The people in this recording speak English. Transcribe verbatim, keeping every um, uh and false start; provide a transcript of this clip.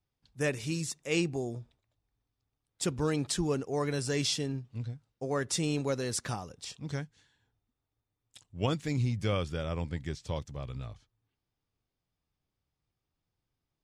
that he's able to bring to an organization okay. or a team, whether it's college. Okay. One thing he does that I don't think gets talked about enough.